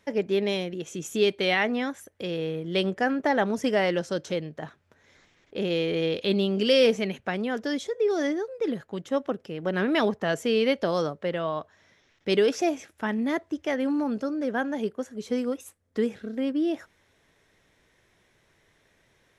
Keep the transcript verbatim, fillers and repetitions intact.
que tiene diecisiete años, eh, le encanta la música de los ochenta. Eh, en inglés, en español, todo. Y yo digo, ¿de dónde lo escuchó? Porque, bueno, a mí me gusta, sí, de todo, pero, pero ella es fanática de un montón de bandas y cosas que yo digo, esto es re viejo.